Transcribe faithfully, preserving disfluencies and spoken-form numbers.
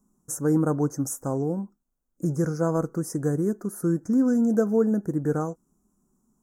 своим рабочим столом и, держа во рту сигарету, суетливо и недовольно перебирал